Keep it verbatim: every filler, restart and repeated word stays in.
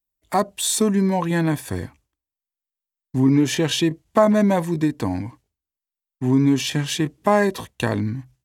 absolument rien à faire. Vous ne cherchez pas même à vous détendre. Vous ne cherchez pas à être calme.